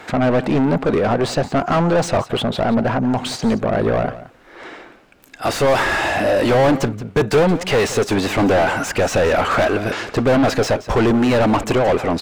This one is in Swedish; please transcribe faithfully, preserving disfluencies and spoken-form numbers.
Han har varit inne på det. Har du sett några andra saker som säger men det här måste ni bara göra? Alltså, jag har inte bedömt caset utifrån det, ska jag säga själv. Till att börja med ska jag säga polymera material för de